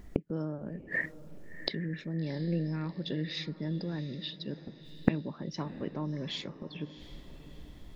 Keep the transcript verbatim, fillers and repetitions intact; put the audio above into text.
一个，就是说年龄啊，或者是时间段，你是觉得，哎，我很想回到那个时候，就是